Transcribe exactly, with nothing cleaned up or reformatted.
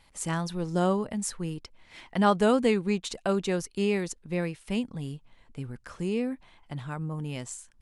Sounds were low and sweet, and although they reached Ojo's ears very faintly, they were clear and harmonious.